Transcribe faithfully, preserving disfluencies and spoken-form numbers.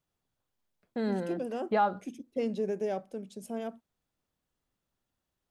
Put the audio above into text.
Hmm. Muhtemelen Ya küçük tencerede yaptığım için. Sen